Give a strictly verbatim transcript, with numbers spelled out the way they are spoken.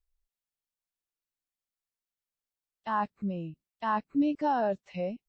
Acme, Acme का अर्थ है